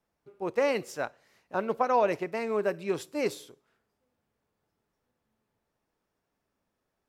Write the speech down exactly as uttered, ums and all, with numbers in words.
potenza, hanno parole che vengono da Dio stesso.